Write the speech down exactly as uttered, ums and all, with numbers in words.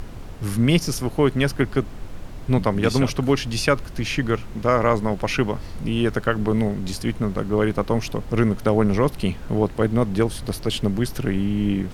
В месяц выходит несколько, ну там, Десятка. я думаю, что больше десятка тысяч игр, да, разного пошиба. И это как бы, ну, действительно, да, говорит о том, что рынок довольно жесткий, вот, поэтому надо делать все достаточно быстро и